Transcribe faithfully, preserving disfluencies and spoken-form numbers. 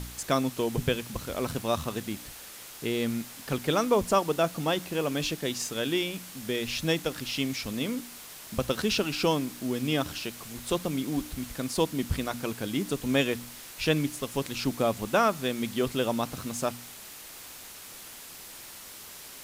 הזכרנו אותו בפרק על החברה החרדית. כלכלן באוצר בדק מה יקרה למשק הישראלי בשני תרחישים שונים. בתרחיש הראשון הוא הניח שקבוצות המיעוט מתכנסות מבחינה כלכלית, זאת אומרת שהן מצטרפות לשוק העבודה ומגיעות לרמת הכנסה